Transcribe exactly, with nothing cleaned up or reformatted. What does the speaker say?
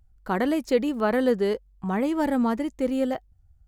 கடலைச் செடி வறலுது, மழை வர்ற மாதிரி தெரியல.